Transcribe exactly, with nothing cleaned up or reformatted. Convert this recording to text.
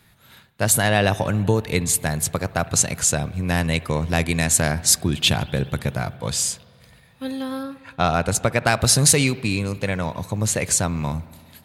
Tapos naalala ko, on both instance, pagkatapos ng exam, hinanay ko, lagi nasa school chapel pagkatapos. Wala. Uh, tapos pagkatapos nung sa U P, nung tinanong, oh, kamusta exam mo?